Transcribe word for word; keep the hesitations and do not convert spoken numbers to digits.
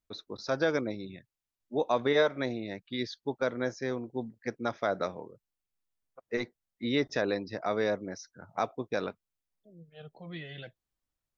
उसको सजग नहीं है, वो अवेयर नहीं है कि इसको करने से उनको कितना फायदा होगा। एक ये चैलेंज है अवेयरनेस का। आपको क्या लगता मेरे को भी यही लगता